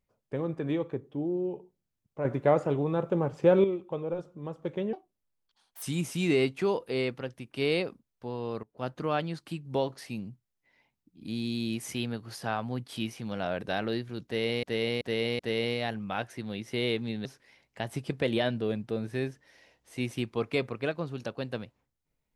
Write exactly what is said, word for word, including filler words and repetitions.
Tengo entendido que tú practicabas algún arte marcial cuando eras más pequeño. Sí, sí, de hecho, eh, practiqué por cuatro años kickboxing y sí, me gustaba muchísimo, la verdad, lo disfruté te- te- te al máximo, hice mis mes- casi que peleando, entonces, sí, sí, ¿por qué? ¿Por qué la consulta? Cuéntame.